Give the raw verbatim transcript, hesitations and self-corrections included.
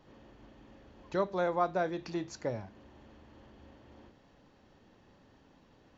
теплая вода ветлицкая